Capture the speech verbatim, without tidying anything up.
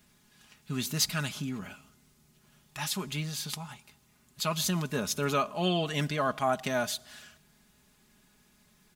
who is this kind of hero. That's what Jesus is like. So I'll just end with this. There's an old N P R podcast